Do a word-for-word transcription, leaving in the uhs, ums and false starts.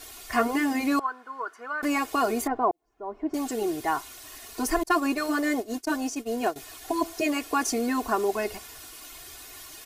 강릉의료원도 재활의학과 의사가 없어 휴진 중입니다. 또 삼척의료원은 이천이십이 년 호흡기내과 진료 과목을